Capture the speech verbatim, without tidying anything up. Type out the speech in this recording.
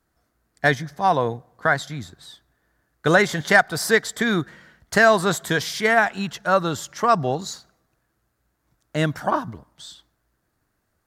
as you follow Christ Jesus. Galatians chapter six, two tells us to share each other's troubles and problems.